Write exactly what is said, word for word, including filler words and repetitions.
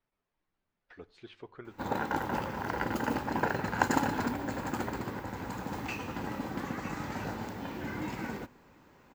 Plötzlich verkündet sie